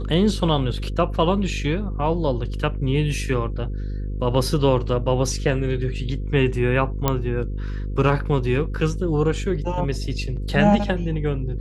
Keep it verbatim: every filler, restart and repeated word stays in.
En son anlıyoruz. Kitap falan düşüyor. Allah Allah, kitap niye düşüyor orada? Babası da orada. Babası kendine diyor ki gitme diyor, yapma diyor, bırakma diyor. Kız da uğraşıyor gitmemesi için. Kendi kendini gönderiyor.